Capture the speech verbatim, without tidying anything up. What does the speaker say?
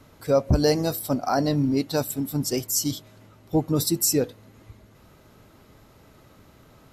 Körperlänge von einem Meter fünfundsechzig prognostiziert.